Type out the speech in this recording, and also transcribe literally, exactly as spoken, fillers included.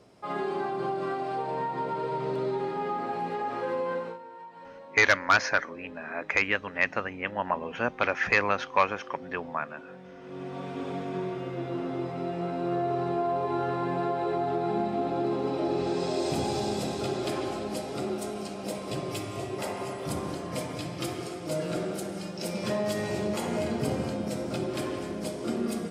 Era massa roïna, aquella doneta de llengua melosa, per a fer les coses com Déu mana.